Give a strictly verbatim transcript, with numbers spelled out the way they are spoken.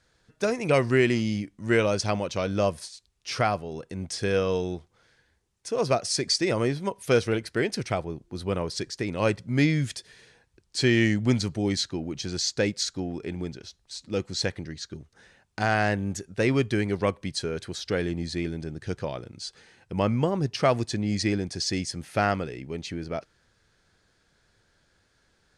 I don't think I really realised how much I loved travel until, until I was about sixteen. I mean, it was my first real experience of travel was when I was sixteen. I'd moved to Windsor Boys School, which is a state school in Windsor, local secondary school. And they were doing a rugby tour to Australia, New Zealand and the Cook Islands. And my mum had travelled to New Zealand to see some family when she was about